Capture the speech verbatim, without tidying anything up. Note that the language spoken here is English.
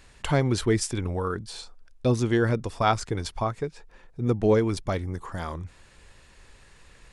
Time was wasted in words. Elzevir had the flask in his pocket, and the boy was biting the crown.